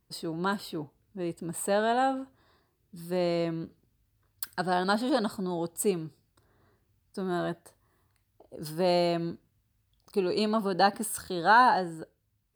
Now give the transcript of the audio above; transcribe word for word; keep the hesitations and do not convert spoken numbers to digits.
שהוא משהו, ולהתמסר אליו, ו... אבל על משהו שאנחנו רוצים. זאת אומרת, וכאילו אם עבודה כסחירה, אז